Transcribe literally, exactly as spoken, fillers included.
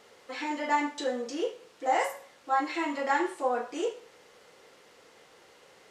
one hundred twenty plus one hundred forty